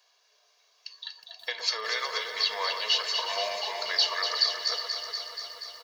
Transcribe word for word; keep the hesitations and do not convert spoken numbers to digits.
En febrero del mismo año se formó un Congreso representativo.